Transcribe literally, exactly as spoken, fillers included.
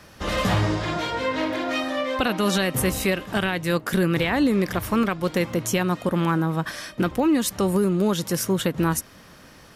Продолжается эфир радио Крым Реалии. Микрофон работает Татьяна Курманова. Напомню, что вы можете слушать нас